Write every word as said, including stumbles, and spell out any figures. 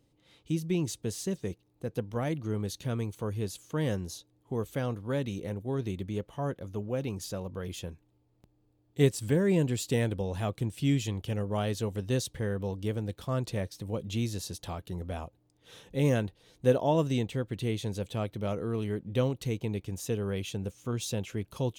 He's being specific that the bridegroom is coming for his friends who are found ready and worthy to be a part of the wedding celebration. It's very understandable how confusion can arise over this parable given the context of what Jesus is talking about, and that all of the interpretations I've talked about earlier don't take into consideration the first century culture